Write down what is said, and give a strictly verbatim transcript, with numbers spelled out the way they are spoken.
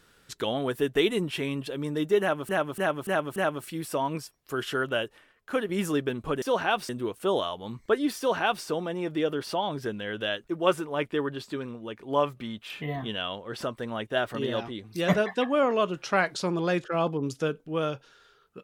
going with it. They didn't change. I mean, they did have a have a have a have a have a few songs for sure that could have easily been put in, still have into a Phil album, but you still have so many of the other songs in there that it wasn't like they were just doing like Love Beach, yeah. you know, or something like that from yeah. the L P. Yeah, there, there were a lot of tracks on the later albums that were